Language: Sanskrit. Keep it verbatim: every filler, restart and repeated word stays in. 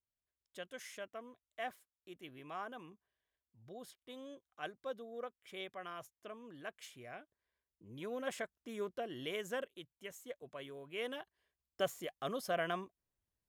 चतुश्शतम् एफ् इति विमानं बूस्टिङ्ग् अल्पदूरक्षेपणास्त्रं लक्ष्य न्यूनशक्तियुतलेसर् इत्यस्य उपयोगेन तस्य अनुसरणम्